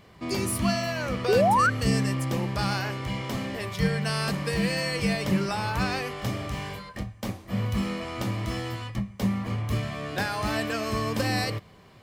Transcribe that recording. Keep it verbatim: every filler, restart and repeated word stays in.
You swear, but ten minutes go by, and you're not there, yeah, you lie. Now I know that